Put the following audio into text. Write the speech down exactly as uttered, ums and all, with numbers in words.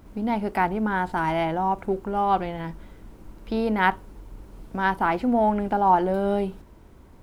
วินัยคือการที่มาสายหลายรอบทุกรอบเลยนะพี่นัดมาสายชั่วโมงนึงตลอดเลย